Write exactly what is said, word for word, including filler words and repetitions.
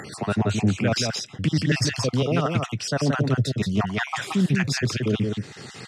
son annonce une classe business première avec cinquante clients, fini de se séparer.